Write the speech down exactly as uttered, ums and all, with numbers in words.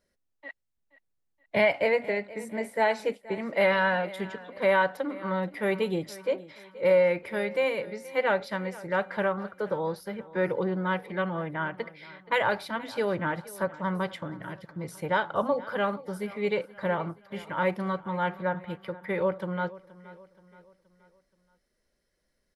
E, Evet, evet, biz mesela şey, benim e, çocukluk hayatım e, köyde geçti. E, köyde biz her akşam mesela karanlıkta da olsa hep böyle oyunlar falan oynardık. Her akşam şey oynardık, saklambaç oynardık mesela. Ama o karanlıkta, zifiri karanlık, düşün, aydınlatmalar falan pek yok, köy ortamına